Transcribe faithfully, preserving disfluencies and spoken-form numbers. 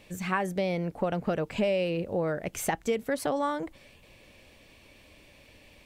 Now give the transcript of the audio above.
has been quote unquote okay or accepted for so long.